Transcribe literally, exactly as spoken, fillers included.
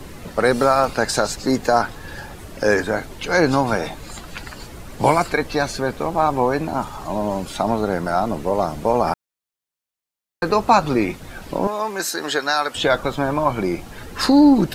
prebrá, tak sa spýta, že čo je nové? Bola tretia svetová vojna? No, samozrejme, áno, bola, bola. Dopadli. No, myslím, že najlepšie, ako sme mohli. Fú,